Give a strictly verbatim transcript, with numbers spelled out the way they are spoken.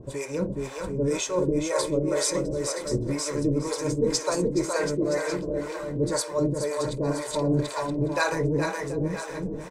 variant, variant, ratio of areas one by six, because there's next time difference which are small size which can be formed indirect, indirect,